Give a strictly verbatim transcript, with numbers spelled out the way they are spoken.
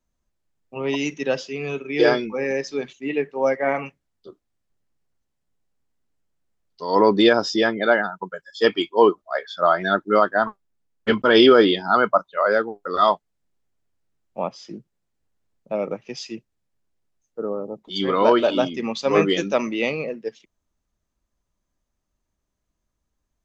Oye, tirar así en el río Bien. Después de su desfile, todo bacano. Todos los días hacían, era la competencia de pico, guay, se la vaina del club bacano. Siempre iba y ajá, me parcheaba allá con pelado. O así. La verdad es que sí. Pero verdad, y bro, la, la, y lastimosamente volviendo. También el desfile